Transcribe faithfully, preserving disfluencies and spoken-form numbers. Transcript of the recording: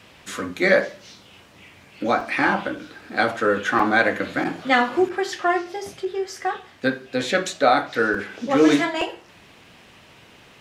Forget what happened after a traumatic event. Now, who prescribed this to you, Scott? The, the ship's doctor. What Julie, was her name?